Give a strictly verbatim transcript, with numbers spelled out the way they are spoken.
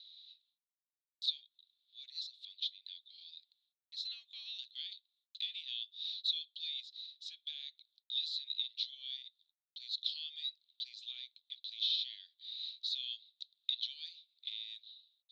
So, what is a functioning alcoholic? It's an alcoholic, right? Anyhow, so please sit back, listen, enjoy. Please comment, please like, and please share. So, enjoy and